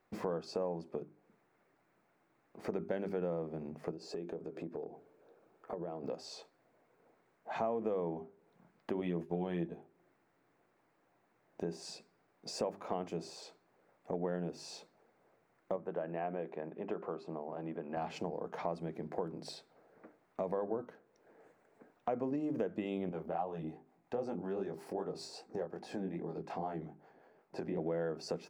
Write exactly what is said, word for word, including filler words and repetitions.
for ourselves, but for the benefit of and for the sake of the people around us. How, though, do we avoid this self-conscious awareness of the dynamic and interpersonal and even national or cosmic importance of our work? I believe that being in the valley doesn't really afford us the opportunity or the time to be aware of such